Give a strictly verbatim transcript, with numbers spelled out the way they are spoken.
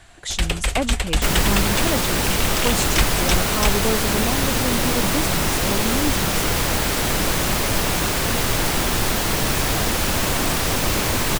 Actions, education, and intelligence were strictly on a par with those of the non-Muslim who did business or amusements.